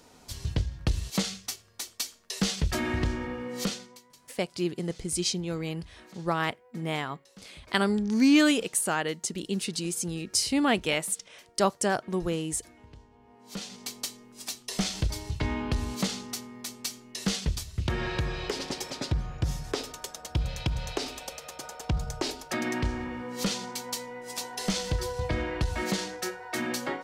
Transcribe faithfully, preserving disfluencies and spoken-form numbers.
Effective in the position you're in right now. And I'm really excited to be introducing you to my guest, Doctor Louise.